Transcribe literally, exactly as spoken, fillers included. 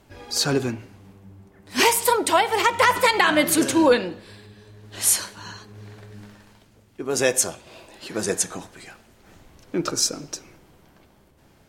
Sullivan. Was zum Teufel hat das denn damit zu tun? So wahr. Übersetzer. Ich übersetze Kochbücher. Interessant.